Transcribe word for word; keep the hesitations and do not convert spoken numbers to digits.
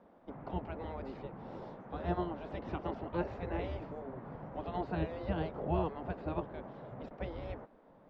complètement modifié. Vraiment, je sais que certains sont assez naïfs ou ont tendance à le lire et y croire, mais en fait, il faut savoir qu'ils se payaient